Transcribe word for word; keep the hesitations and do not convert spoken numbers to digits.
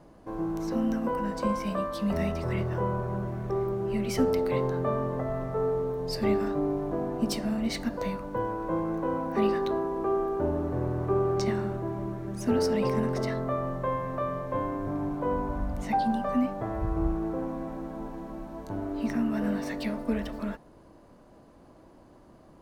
そんな僕の人生に君がいてくれた。寄り添ってくれた。それが一番嬉しかったよ。ありがとう。じゃあそろそろ行かなくちゃ。先に行くね。彼岸花が咲き誇るところ